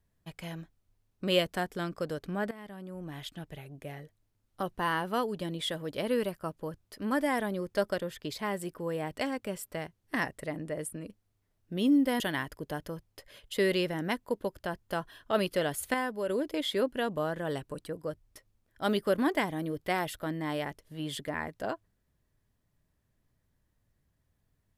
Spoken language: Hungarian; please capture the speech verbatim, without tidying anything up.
Nekem, méltatlankodott madáranyó másnap reggel. A páva ugyanis, ahogy erőre kapott, madáranyó takaros kis házikóját elkezdte átrendezni. Mindensen átkutatott, csőrével megkopogtatta, amitől az felborult és jobbra-balra lepotyogott. Amikor madáranyó teáskannáját vizsgálta,